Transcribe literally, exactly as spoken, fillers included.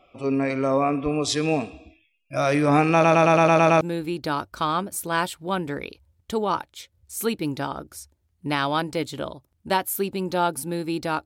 إلا وأنتم مسلمون يا أيها الناس movie.com slash Wondery to watch Sleeping Dogs, now on digital. That's sleeping dogs movie dot